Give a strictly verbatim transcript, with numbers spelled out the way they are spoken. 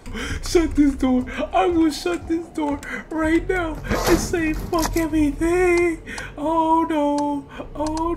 Shut this door. I'm gonna shut this door right now and say fuck everything. Oh no. Oh